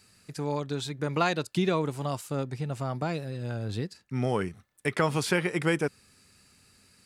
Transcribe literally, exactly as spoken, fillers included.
te worden. Dus ik ben blij dat Guido er vanaf uh, begin af aan bij uh, zit. Mooi. Ik kan vast zeggen, ik weet uit